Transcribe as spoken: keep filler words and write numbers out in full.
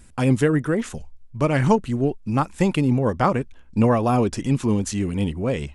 I am very grateful, but I hope you will not think any more about it, nor allow it to influence you in any way.